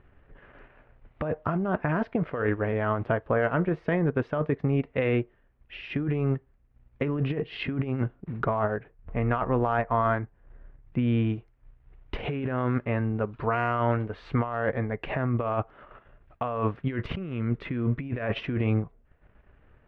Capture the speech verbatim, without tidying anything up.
But I'm not asking for a Ray Allen type player. I'm just saying that the Celtics need a shooting, a legit shooting guard, and not rely on the Tatum and the Brown, the Smart, and the Kemba of your team to be that shooting